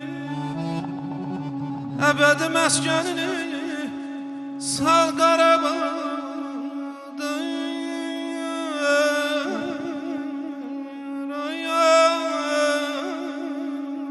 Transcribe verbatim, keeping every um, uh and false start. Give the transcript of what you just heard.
Əbədi məskənini sal Qarabağda